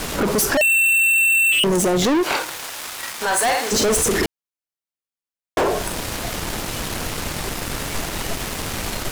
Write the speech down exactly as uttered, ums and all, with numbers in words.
Пропускаем зажим на задней части.